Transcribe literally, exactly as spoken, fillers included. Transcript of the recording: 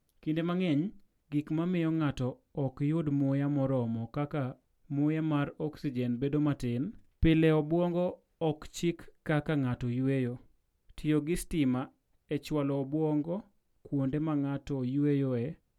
Kinde mang'eny, gik ma miyo ng'ato ok yud muya moromo kaka muya mar oksijen bedo matin. Pile obwongo ok chik kaka ng'ato yueyo. Tiyo gi stima e chwalo obwongo kuonde ma ng'ato yueyoe